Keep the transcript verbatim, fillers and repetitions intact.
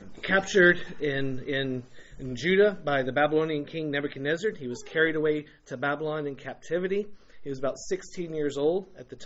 captured in, in, in Judah by the Babylonian king Nebuchadnezzar. He was carried away to Babylon in captivity. He was about sixteen years old at the